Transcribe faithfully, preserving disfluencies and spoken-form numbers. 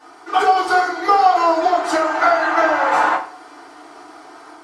Doesn't matter what your aim is.